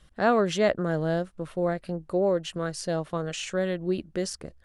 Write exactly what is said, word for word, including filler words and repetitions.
Hours yet, my love, before I can gorge myself on a shredded wheat biscuit.